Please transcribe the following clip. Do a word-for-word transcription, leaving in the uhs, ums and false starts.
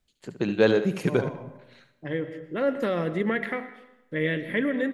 بالبلدي كده. اه ايوه، لا انت دي معاك حق. هي الحلو ان